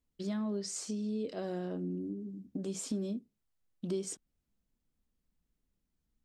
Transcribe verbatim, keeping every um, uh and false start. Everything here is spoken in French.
Bien aussi euh, dessiner, dessiner